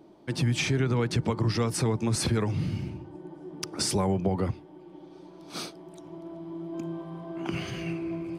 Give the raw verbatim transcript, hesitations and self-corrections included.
Эти вечери давайте погружаться в атмосферу. Славу Бога.